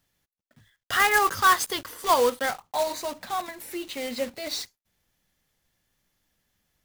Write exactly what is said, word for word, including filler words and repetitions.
Pyroclastic flows are also common features of this